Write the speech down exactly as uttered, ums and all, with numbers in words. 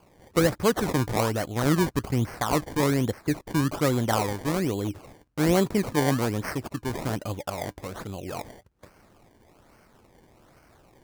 They have purchasing power that ranges between five trillion dollars to fifteen trillion dollars annually and control more than sixty percent of all personal wealth.